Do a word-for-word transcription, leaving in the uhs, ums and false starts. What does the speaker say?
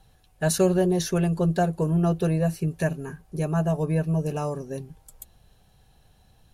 Las órdenes suelen contar con una autoridad interna, llamada Gobierno de la Orden.